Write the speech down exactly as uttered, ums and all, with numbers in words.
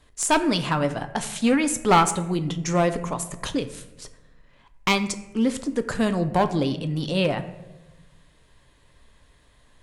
Suddenly, however, a furious blast of wind drove across the cliffs and lifted the colonel bodily in the air.